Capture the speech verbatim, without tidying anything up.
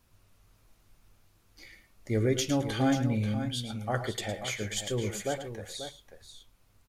The original town names and architecture still reflect this.